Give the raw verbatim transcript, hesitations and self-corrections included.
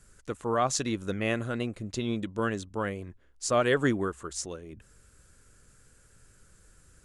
The ferocity of the manhunting continuing to burn his brain, sought everywhere for Slade.